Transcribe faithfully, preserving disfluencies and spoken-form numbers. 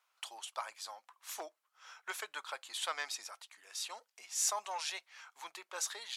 Arthrose par exemple. Faux. Le fait de craquer soi-même ses articulations est sans danger. Vous ne déplacerez